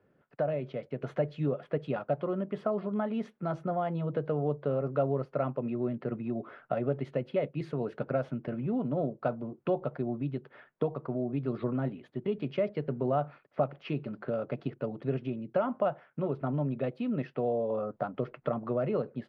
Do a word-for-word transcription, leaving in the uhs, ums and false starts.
Вторая часть – это статью, статья, которую написал журналист на основании вот этого вот разговора с Трампом, его интервью. И в этой статье описывалось как раз интервью, ну, как бы то, как его видит, то, как его увидел журналист. И третья часть – это была факт-чекинг каких-то утверждений Трампа, ну, в основном негативный, что там то, что Трамп говорил, это не